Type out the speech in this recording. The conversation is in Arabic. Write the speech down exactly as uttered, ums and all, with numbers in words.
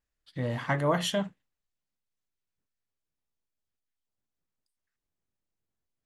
آه، حاجة وحشة.